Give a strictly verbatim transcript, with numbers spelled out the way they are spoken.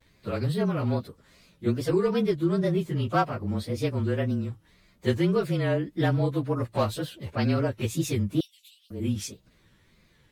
Toda la canción se llama La Moto. Y aunque seguramente tú no entendiste ni papa, como se decía cuando era niño, te tengo al final La Moto por los pasos española, que sí se entiende lo que dice.